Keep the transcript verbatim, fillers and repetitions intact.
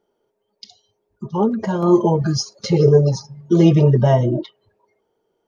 Upon Carl August Tiedeman's leaving the band.